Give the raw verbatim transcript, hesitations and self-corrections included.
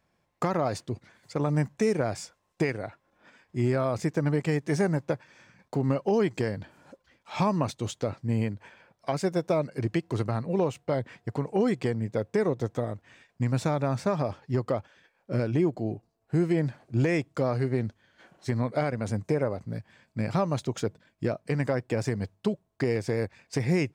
karaistu sellainen teräs terä. Ja sitten ne kehitti sen, että kun me oikein hammastusta niin asetetaan, eli pikkusen vähän ulospäin, ja kun oikein niitä terotetaan, niin me saadaan saha, joka liukuu hyvin, leikkaa hyvin. Siinä on äärimmäisen terävät ne, ne hammastukset ja ennen kaikkea se me tukkee, se, se heittää